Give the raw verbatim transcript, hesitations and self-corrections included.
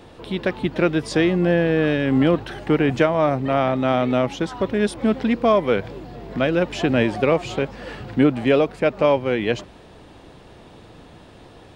Taki, taki tradycyjny miód, który działa na, na, na wszystko, to jest miód lipowy. Najlepszy, najzdrowszy, miód wielokwiatowy. Jeszcze